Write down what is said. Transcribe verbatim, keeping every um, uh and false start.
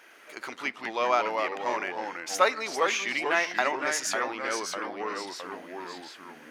a complete blowout of the opponent. Slightly worse shooting night. I don't necessarily know if it was.